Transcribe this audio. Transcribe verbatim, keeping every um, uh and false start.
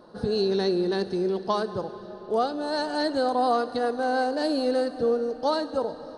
في ليلة القدر وما أدراك ما ليلة القدر